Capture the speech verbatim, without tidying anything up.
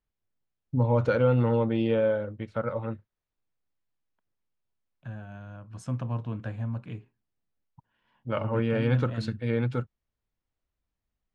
ما هو تقريبا ما هو بي... بيفرقوا هنا. آه بس انت برضو انت يهمك ايه؟ لا، هو هو هي بيتكلم نتورك ان هي نتورك